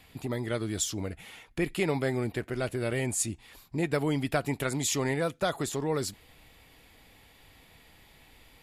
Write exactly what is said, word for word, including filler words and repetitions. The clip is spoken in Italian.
ma in grado di assumere. Perché non vengono interpellate da Renzi né da voi invitati in trasmissione? In realtà questo ruolo è